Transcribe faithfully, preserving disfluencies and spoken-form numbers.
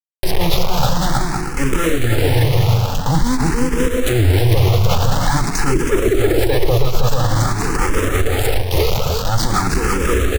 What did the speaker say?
That's what I'm doing.